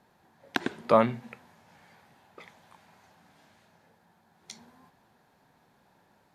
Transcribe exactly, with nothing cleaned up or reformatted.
Dann